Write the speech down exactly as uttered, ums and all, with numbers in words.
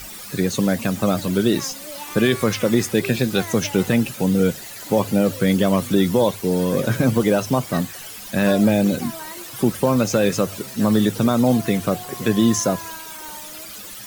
tre som jag kan ta med som bevis. För det är det första, visst det är kanske inte det första du tänker på när du vaknar upp i en gammal flygbas på, på gräsmattan. Eh, men fortfarande så är det så att man vill ju ta med någonting för att bevisa att